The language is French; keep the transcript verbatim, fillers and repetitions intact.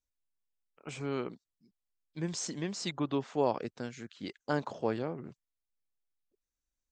Je même si même si God of War est un jeu qui est incroyable,